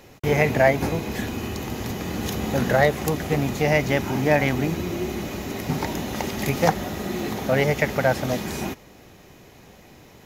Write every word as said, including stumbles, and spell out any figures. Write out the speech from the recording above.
ये है dry fruit, तो ड्राई फ्रूट के नीचे है जयपुरिया रेवड़ी, ठीक है, और ये है चटपटा स्नैक्स।